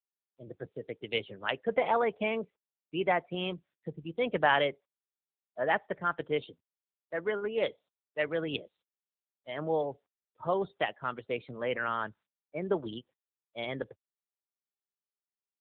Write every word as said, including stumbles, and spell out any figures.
in the Pacific Division, right? Could the L A Kings be that team? Because if you think about it, uh, that's the competition. That really is. That really is. And we'll post that conversation later on in the week. And the